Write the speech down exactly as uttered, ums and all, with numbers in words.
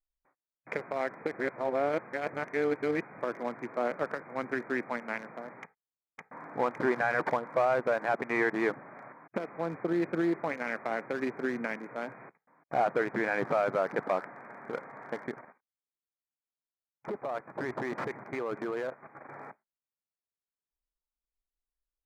Fox six, all that, got not good with Dewey, Park one two five, or one three three point nine five. one three nine point five, and Happy New Year to you. That's one three three point nine five, thirty-three ninety-five. Ah, thirty-three ninety-five, uh, Kit Fox. Thank you. Kit Fox, three three six Kilo Juliet.